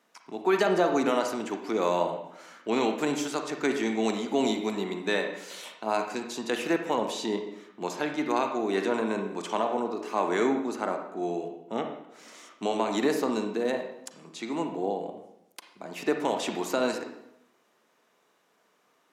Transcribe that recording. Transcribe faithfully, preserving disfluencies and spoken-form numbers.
뭐 꿀잠 자고 일어났으면 좋고요. 오늘 오프닝 출석 체크의 주인공은 이공이구 님인데 아, 그 진짜 휴대폰 없이 뭐 살기도 하고 예전에는 뭐 전화번호도 다 외우고 살았고 어? 뭐 막 이랬었는데 지금은 뭐 휴대폰 없이 못 사는 세...